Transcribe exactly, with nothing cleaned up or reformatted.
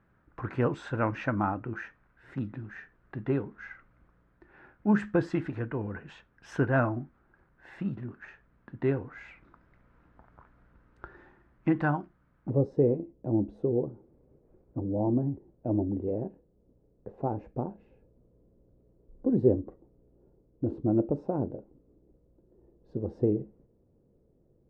porque eles serão chamados filhos de Deus. Os pacificadores serão filhos de Deus. Então, você é uma pessoa, é um homem, é uma mulher que faz paz? Por exemplo, na semana passada, se você